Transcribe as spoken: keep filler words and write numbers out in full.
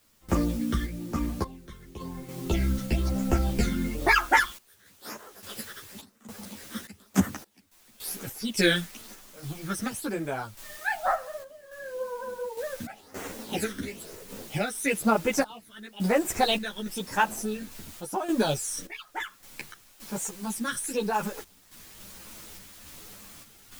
Fiete, was machst du denn da? Also, hörst du jetzt mal bitte auf, an dem Adventskalender rumzukratzen? Was soll denn das? Was, was machst du denn da?